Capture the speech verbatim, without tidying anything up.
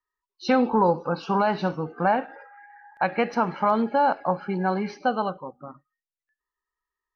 Si un club assoleix el doblet, aquest s'enfronta al finalista de la Copa.